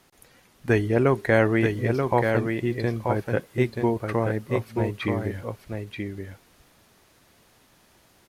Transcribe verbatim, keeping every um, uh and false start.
The yellow gari the yellow is gari often eaten by often the Igbo tribe of Nigeria. Of Nigeria.